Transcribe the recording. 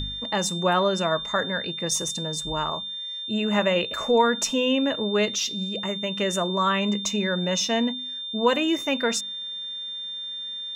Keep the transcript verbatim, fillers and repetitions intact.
as well as our partner ecosystem as well. You have a core team, which I think is aligned to your mission. What do you think are